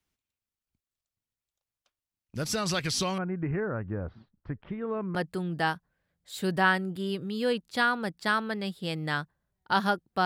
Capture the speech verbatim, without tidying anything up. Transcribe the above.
That sounds like a song I need to hear, I guess. Tequila matungda Sudanꯒꯤ ꯃꯤꯑꯣꯏ ꯆꯥꯝꯃ ꯆꯥꯝꯃꯅ ꯍꯦꯟꯅ ꯑꯍꯛꯄ